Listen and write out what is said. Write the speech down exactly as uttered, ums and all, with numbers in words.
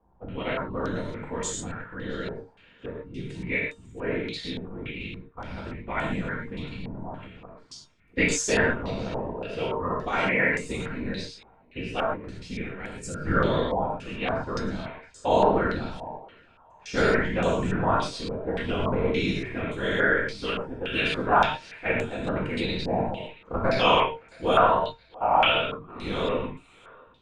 what I learned over the course of my career is that you can get way too greedy by having binary thinking in the marketplace. They stand as over binary thinkers is like a computer, right? It's a zero or one, it's a yes or a no. It's all or no. Sure, there's no nuance to it, there's no maybe, there's no gray area, it's sort of this or that. And, and let me give you an example. Okay. So, well, uh, you know,